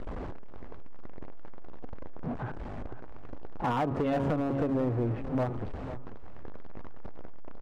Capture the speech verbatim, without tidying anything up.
Ah, tem essa não também, vejo.